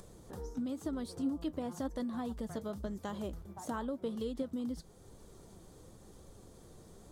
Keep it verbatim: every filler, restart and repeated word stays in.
मैं समझती हूँ कि पैसा तन्हाई का सबब बनता है। सालों पहले जब मैंने